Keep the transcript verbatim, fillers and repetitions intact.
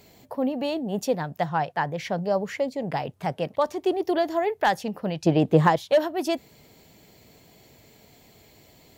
খনি বেয়ে নিচে নামতে হয়। তাদের সঙ্গে অবশ্যই একজন গাইড থাকেন। পথে তিনি তুলে ধরেন প্রাচীন খনিটির ইতিহাস। এভাবে যে